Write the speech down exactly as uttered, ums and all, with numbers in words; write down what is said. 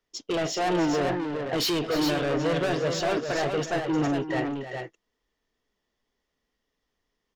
la seva millora, així com les reserves de sòl per a aquesta finalitat.